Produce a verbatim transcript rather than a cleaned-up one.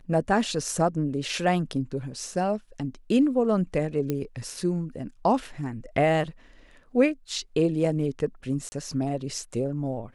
Natasha suddenly shrank into herself and involuntarily assumed an offhand air, which alienated Princess Mary still more.